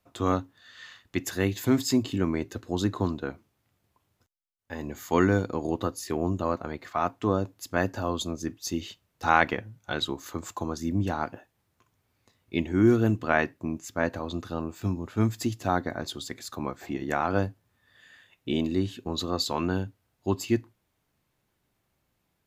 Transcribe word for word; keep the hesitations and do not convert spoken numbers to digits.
beträgt fünfzehn Kilometer pro Sekunde. Eine volle Rotation dauert am Äquator zweitausendsiebzig Tage, also fünf Komma sieben Jahre. In höheren Breiten zweitausenddreihundertfünfundfünfzig Tage, also sechs Komma vier Jahre. Ähnlich unserer Sonne rotiert